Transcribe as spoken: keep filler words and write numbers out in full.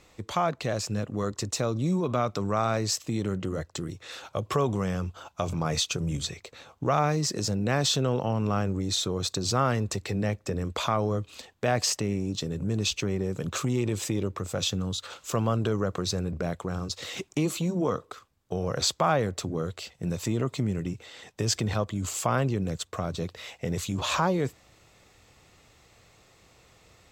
a podcast network to tell you about the Rise Theater Directory, a program of Maestro Music. Rise is a national online resource designed to connect and empower backstage and administrative and creative theater professionals from underrepresented backgrounds. If you work or aspire to work in the theater community, this can help you find your next project. And if you hire